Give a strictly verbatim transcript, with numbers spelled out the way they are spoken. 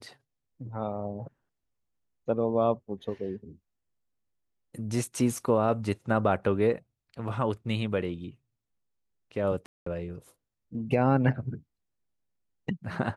हाँ, चलो अब आप पूछो कोई। जिस चीज को आप जितना बांटोगे वहां उतनी ही बढ़ेगी, क्या होता है भाई वो? ज्ञान।